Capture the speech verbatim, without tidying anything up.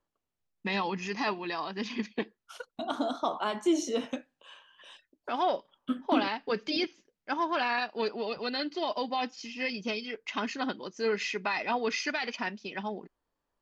没有，我只是太无聊了在这边。好吧，继续。然后后来我第一次，然后后来我我我能做欧包，其实以前一直尝试了很多次，都是失败。然后我失败的产品，然后我